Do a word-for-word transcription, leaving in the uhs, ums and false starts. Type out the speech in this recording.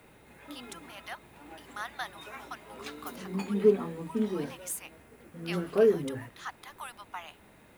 কিন্তু মেডাম ইমান মানুহৰ সন্মুখত কথা ক'বলৈ ভয় লাগিছে তেওঁলোকে হয়তো ঠাট্টা কৰিব পাৰে